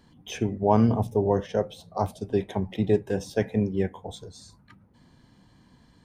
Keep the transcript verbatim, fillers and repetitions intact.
to one of the workshops after they completed their second year courses.